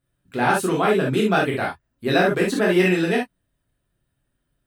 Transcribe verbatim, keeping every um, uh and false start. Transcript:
Class ரூமா இல்ல மீன் மார்க்கெட்டா? எல்லாரும் பெஞ்ச் மேல ஏறி நில்லுங்க.